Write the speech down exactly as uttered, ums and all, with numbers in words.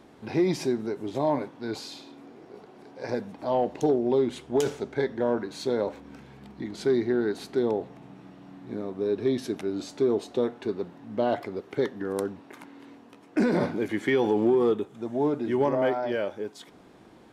adhesive that was on it, this had all pulled loose with the pick guard itself. You can see here it's still, you know, the adhesive is still stuck to the back of the pick guard. If you feel the wood, the wood is you want to make, yeah, it's